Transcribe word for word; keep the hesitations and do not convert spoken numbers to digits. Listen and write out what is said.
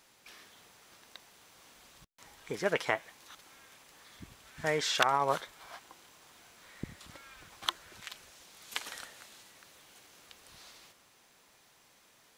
He's the other cat. Hey, Charlotte.